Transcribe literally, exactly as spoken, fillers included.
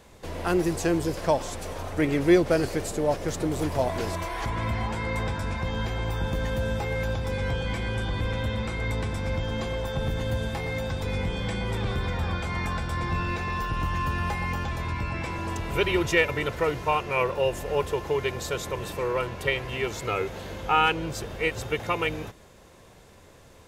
And in terms of cost, bringing real benefits to our customers and partners. Videojet have been a proud partner of Auto Coding Systems for around ten years now, and it's becoming